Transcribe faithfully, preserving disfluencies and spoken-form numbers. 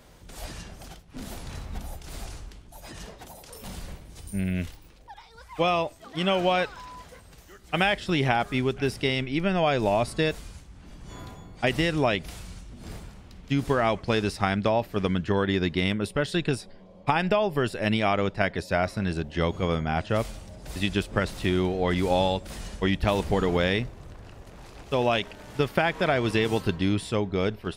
Hmm. Well, you know what? I'm actually happy with this game, even though I lost it. I did like super outplay this Heimdall for the majority of the game, especially because Heimdall versus any auto attack assassin is a joke of a matchup, because you just press two or you ult or you teleport away. So like the fact that I was able to do so good for